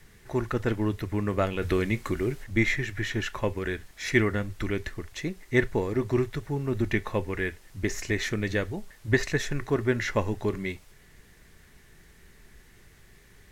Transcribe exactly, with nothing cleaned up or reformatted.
কলকাতার গুরুত্বপূর্ণ বাংলা দৈনিকগুলোর বিশেষ বিশেষ খবরের শিরোনাম তুলে ধরছি। এরপর গুরুত্বপূর্ণ দুটি খবরের বিশ্লেষণে যাব। বিশ্লেষণ করবেন সহকর্মী